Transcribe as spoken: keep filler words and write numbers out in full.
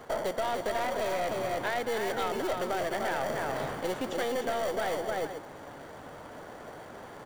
The dog that I had, I didn't, um, he had to run in the house. And if you train a dog right, right,